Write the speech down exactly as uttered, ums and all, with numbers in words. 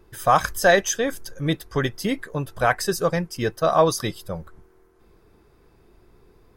Fachzeitschrift mit politik- und praxisorientierter Ausrichtung.